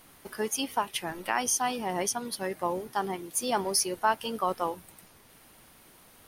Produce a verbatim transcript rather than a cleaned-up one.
佢知發祥街西係喺深水埗，但係唔知有無小巴經嗰度